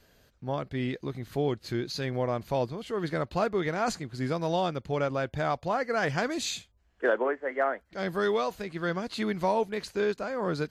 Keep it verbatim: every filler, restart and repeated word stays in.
might be looking forward to seeing what unfolds. I'm not sure if he's going to play, but we can ask him because he's on the line, the Port Adelaide Power Play. G'day, Hamish. G'day, boys. How you going? Going very well, thank you very much. You involved next Thursday, or is it